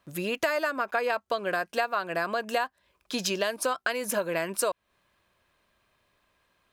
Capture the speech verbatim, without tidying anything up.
वीट आयला म्हाका ह्या पंगडांतल्या वांगड्यांमदल्या किजिलांचो आनी झगड्यांचो.